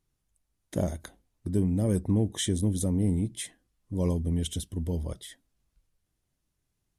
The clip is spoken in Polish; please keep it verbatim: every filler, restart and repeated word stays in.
Tak, gdybym nawet mógł się znów zamienić, wolałbym jeszcze spróbować.